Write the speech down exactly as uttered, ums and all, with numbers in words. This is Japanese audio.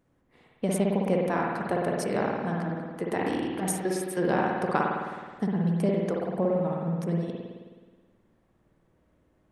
痩せこけた方たちがなんか乗ってたり、ガス室がとかなんか見てると心が本当に